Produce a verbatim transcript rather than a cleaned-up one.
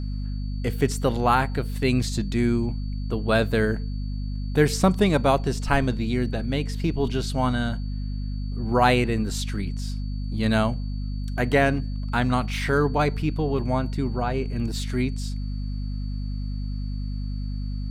If it's the lack of things to do, the weather, there's something about this time of the year that makes people just want to riot in the streets, you know? Again, I'm not sure why people would want to riot in the streets.